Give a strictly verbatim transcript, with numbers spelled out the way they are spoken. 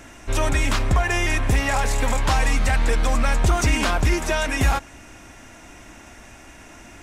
चोनी बड़ी इत्थे आशिक व्यापारी जट दोना चोनी दी जान यार